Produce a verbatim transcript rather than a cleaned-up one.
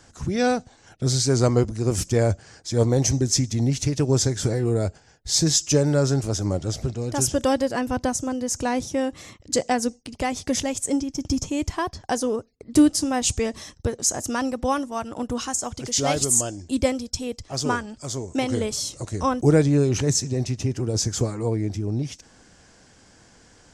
Queer, das ist der Sammelbegriff, der sich auf Menschen bezieht, die nicht heterosexuell oder cisgender sind, was immer das bedeutet. Das bedeutet einfach, dass man das gleiche, also die gleiche Geschlechtsidentität hat. Also du zum Beispiel bist als Mann geboren worden und du hast auch die ich Geschlechtsidentität Mann, Mann ach so, männlich. Okay, okay. Und oder die Geschlechtsidentität oder Sexualorientierung nicht.